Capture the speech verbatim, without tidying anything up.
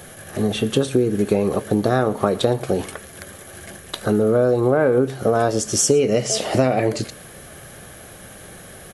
and it should just really be going up and down quite gently. And the rolling road allows us to see this without having to